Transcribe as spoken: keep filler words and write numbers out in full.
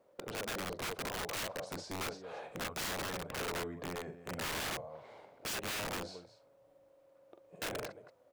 Which I think was good for the whole conference to see us, you know, dominate and play the way we did. You know, uh, it was,